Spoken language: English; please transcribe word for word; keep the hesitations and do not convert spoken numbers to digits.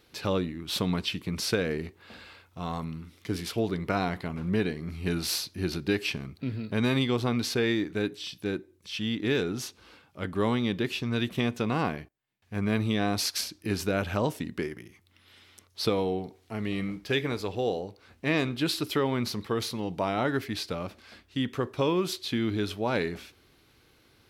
tell you, so much he can say, um, because he's holding back on admitting his his addiction. Mm-hmm. And then he goes on to say that she, that she is a growing addiction that he can't deny. And then he asks, is that healthy, baby? So, I mean, taken as a whole, and just to throw in some personal biography stuff, he proposed to his wife